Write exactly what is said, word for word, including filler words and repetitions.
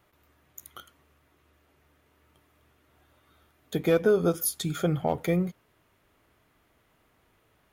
Together with Stephen Hawking.